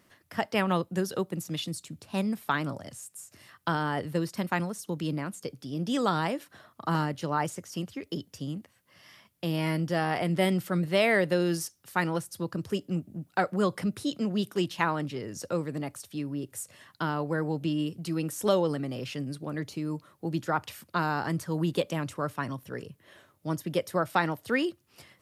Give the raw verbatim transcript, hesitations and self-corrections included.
cut down all those open submissions to ten finalists. Uh, those ten finalists will be announced at D and D Live, uh, July sixteenth through eighteenth. And uh, and then from there, those finalists will complete in, uh, will compete in weekly challenges over the next few weeks, uh, where we'll be doing slow eliminations. One or two will be dropped uh, until we get down to our final three. Once we get to our final three,